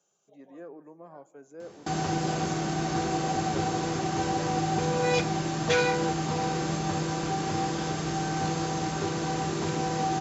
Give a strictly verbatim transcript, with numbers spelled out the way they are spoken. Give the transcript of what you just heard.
گیری علوم حافظه